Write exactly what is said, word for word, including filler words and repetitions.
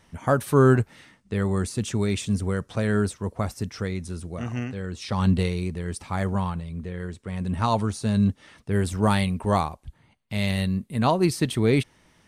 Hartford, there were situations where players requested trades as well. Mm-hmm. There's Sean Day, there's Ty Ronning, there's Brandon Halverson, there's Ryan Gropp. And in all these situations,